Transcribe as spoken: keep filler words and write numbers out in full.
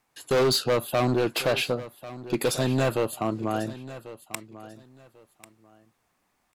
those who have found their treasure, because I never found mine.